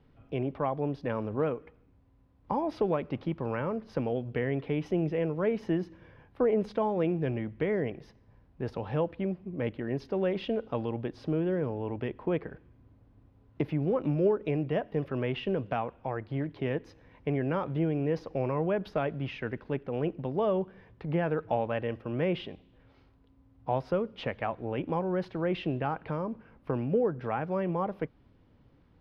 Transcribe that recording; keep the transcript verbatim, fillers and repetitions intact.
any problems down the road. I also like to keep around some old bearing casings and races for installing the new bearings. This will help you make your installation a little bit smoother and a little bit quicker. If you want more in-depth information about our gear kits and you're not viewing this on our website, be sure to click the link below to gather all that information. Also, check out late model restoration dot com for more driveline modifications.